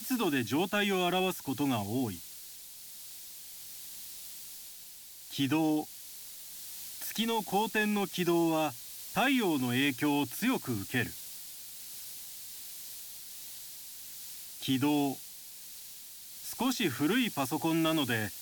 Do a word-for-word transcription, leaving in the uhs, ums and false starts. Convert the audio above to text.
湿度で状態を表すことが多い。軌道。月の公転の軌道は太陽の影響を強く受ける。軌道。少し古いパソコンなので